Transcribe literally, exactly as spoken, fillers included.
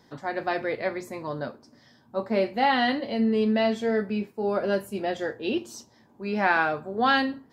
Try to vibrate every single note. Okay, then in the measure before, let's see, measure eight, we have one,